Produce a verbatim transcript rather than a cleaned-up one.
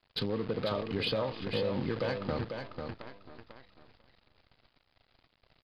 a little bit about yourself and your background.